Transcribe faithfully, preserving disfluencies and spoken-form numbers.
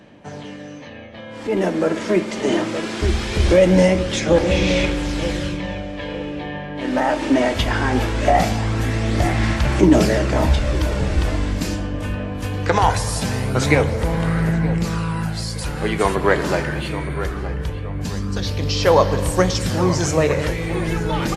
You're nothing but a freak to them. Redneck, troll. They're laughing at you behind your back. You know that, don't you? Come on, let's go. Or you gonna regret it later. You gonna regret it later. So she can show up with fresh bruises later.